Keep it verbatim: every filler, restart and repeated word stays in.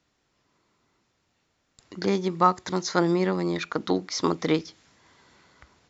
леди баг трансформирование шкатулки смотреть